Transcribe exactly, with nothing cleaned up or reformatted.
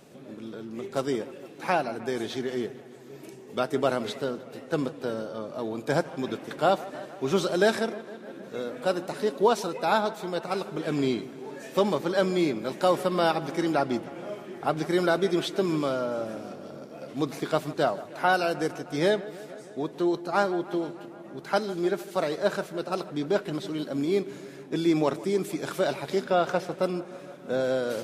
القضية تحال على الدائرة الجزائرية باعتبارها مش تمت أو انتهت مدة إيقاف، والجزء الآخر قاضي التحقيق واصل التعهد فيما يتعلق بالأمنيين. ثم في الأمنيين نلقاو ثم عبد الكريم العبيدي عبد الكريم العبيدي مش تم مدة الإيقاف نتاعو، تحال على دائرة الاتهام وتحل ملف فرعي آخر فيما يتعلق بباقي المسؤولين الأمنيين اللي مورطين في إخفاء الحقيقة، خاصة